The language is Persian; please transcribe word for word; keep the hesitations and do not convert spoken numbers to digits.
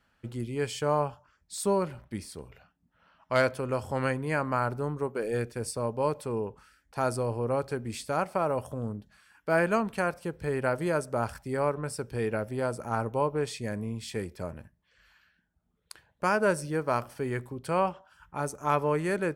گیری شاه صلح بی صلح. آیت الله خمینی هم مردم رو به اعتصابات و تظاهرات بیشتر فراخوند و اعلام کرد که پیروی از بختیار مثل پیروی از اربابش یعنی شیطانه. بعد از یه وقفه کوتاه از اوایل